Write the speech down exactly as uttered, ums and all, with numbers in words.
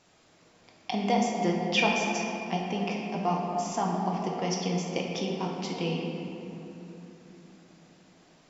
And that's the trust, I think, about some of the questions that came up today.